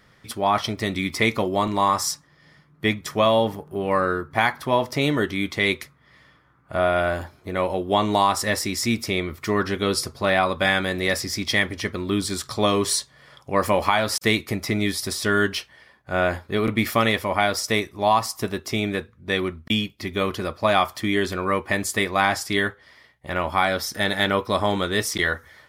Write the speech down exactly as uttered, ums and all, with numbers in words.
Washington, do you take a one-loss Big twelve or Pac twelve team, or do you take uh, you know, a one-loss S E C team if Georgia goes to play Alabama in the S E C championship and loses close, or if Ohio State continues to surge? Uh, it would be funny if Ohio State lost to the team that they would beat to go to the playoff two years in a row, Penn State last year and Ohio and, and Oklahoma this year.